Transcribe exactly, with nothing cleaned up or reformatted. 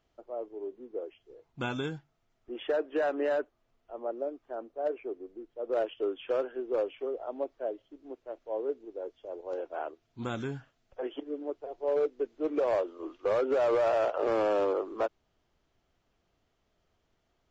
نفر ورودی داشته. بله. دیشب جمعیت عملا کمتر شد، صد و هشتاد و چهار هزار شد، اما ترکیب متفاوت بود از شب‌های قبل. بله. ترکیب متفاوت به دو لحاظ بود. لحاظ و